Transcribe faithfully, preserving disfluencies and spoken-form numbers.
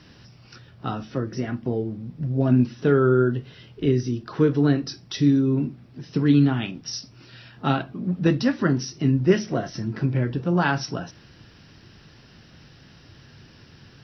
Uh, for example, one third is equivalent to three ninths. Uh, the difference in this lesson compared to the last lesson